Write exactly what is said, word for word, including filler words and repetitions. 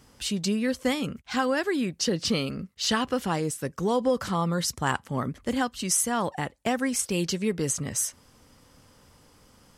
You do your thing, however you cha-ching. Shopify is the global commerce platform that helps you sell at every stage of your business.